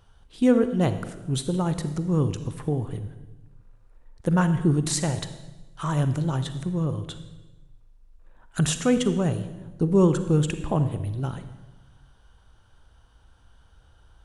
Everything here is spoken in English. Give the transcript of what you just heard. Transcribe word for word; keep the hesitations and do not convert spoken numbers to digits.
Here at length was the light of the world before him, the man who had said, "I am the light of the world." And straightway the world burst upon him in light.